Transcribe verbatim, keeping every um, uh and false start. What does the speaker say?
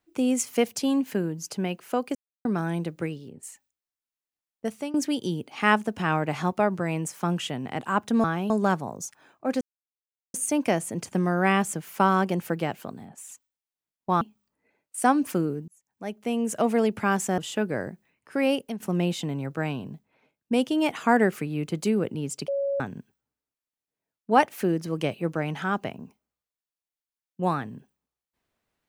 These fifteen foods to make focus your mind a breeze. The things we eat have the power to help our brains function at optimal levels or to sink us into the morass of fog and forgetfulness. Why? Some foods, like things overly processed sugar, create inflammation in your brain, making it harder for you to do what needs to get done. What foods will get your brain hopping? one.